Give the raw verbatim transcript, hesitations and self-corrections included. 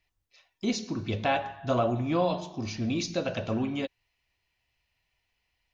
És propietat de la Unió Excursionista de Catalunya.